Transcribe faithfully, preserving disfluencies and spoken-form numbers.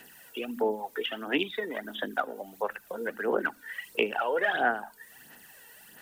tiempo que yo nos hice, ya nos sentamos como corresponde, pero bueno, eh, ahora